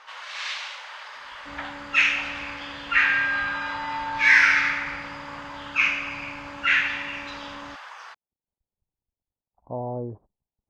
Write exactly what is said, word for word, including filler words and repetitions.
Hayır.